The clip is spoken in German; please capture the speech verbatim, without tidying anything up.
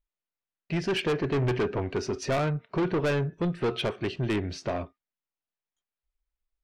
Diese stellte den Mittelpunkt des sozialen, kulturellen und wirtschaftlichen Lebens dar.